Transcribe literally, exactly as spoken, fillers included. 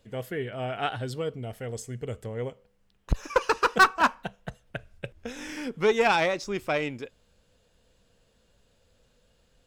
Duffy, uh, at his wedding, I fell asleep in a toilet. But yeah, I actually find